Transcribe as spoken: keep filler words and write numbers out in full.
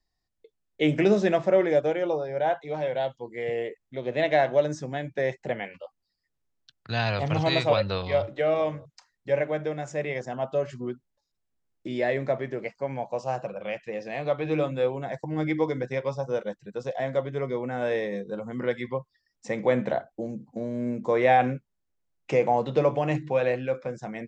E incluso si no fuera obligatorio lo de llorar, ibas a llorar porque lo que tiene cada cual en su mente es tremendo. Claro, Es aparte mejor no que saber. Yo, cuando... yo, yo recuerdo una serie que se llama Torchwood y hay un capítulo que es como cosas extraterrestres. Y eso. Hay un capítulo donde una, es como un equipo que investiga cosas extraterrestres. Entonces hay un capítulo que una de, de los miembros del equipo se encuentra un, un collar que cuando tú te lo pones puedes leer los pensamientos